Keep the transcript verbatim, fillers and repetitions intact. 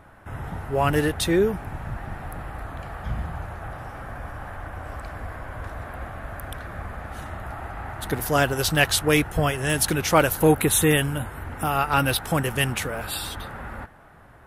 Wanted it to. It's going to fly to this next waypoint, and then it's going to try to focus in uh, on this point of interest.